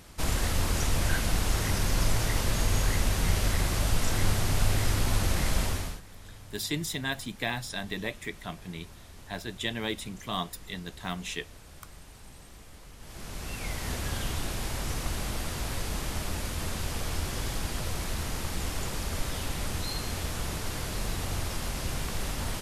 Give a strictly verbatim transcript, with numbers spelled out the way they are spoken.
The Cincinnati Gas and Electric Company has a generating plant in the township.